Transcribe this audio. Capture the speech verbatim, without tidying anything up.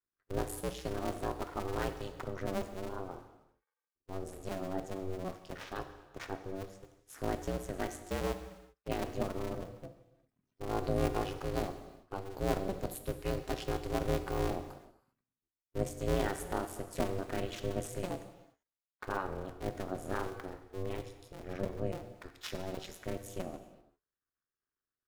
насыщенного запахом магии кружилась голова. Он сделал один неловкий шаг, пошатнулся, схватился за стену и отдернул руку. Ладони обожгло, а к горлу подступил тошнотворный комок. На стене остался темно-коричневый след. Камни этого замка мягкие, живые, как человеческое тело.